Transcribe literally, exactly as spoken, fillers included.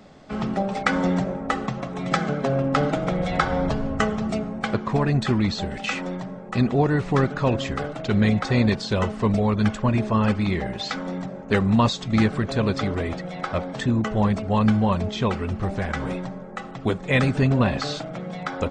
According to research, in order for a culture to maintain itself for more than twenty-five years, there must be a fertility rate of two point one one children per family. With anything less,